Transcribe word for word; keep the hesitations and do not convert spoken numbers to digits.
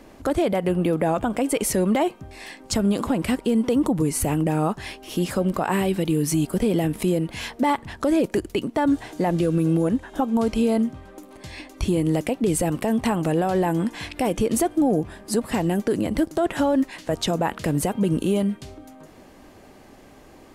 Có thể đạt được điều đó bằng cách dậy sớm đấy. Trong những khoảnh khắc yên tĩnh của buổi sáng đó, khi không có ai và điều gì có thể làm phiền, bạn có thể tự tĩnh tâm, làm điều mình muốn hoặc ngồi thiền. Thiền là cách để giảm căng thẳng và lo lắng, cải thiện giấc ngủ, giúp khả năng tự nhận thức tốt hơn và cho bạn cảm giác bình yên.